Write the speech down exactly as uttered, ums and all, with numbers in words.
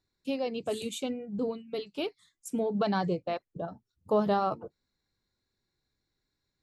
दिखेगा नहीं, पॉल्यूशन धुंध मिलके स्मोक बना देता है पूरा, कोहरा।